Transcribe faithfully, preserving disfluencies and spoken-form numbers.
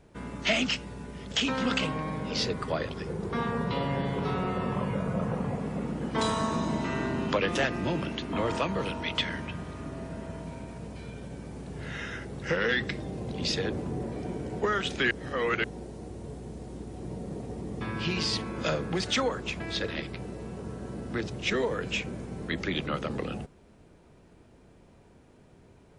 Hank, keep looking, he said quietly. But at that moment, Northumberland returned. Hank, he said, where's the holiday? He's, uh, with George, said Hank. With George, repeated Northumberland.